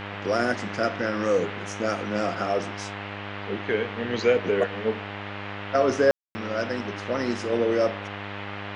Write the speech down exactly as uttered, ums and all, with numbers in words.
Blanche and Top Gun Road. It's now now houses. Okay, when was that there? That was there in, I think, the twenties all the way up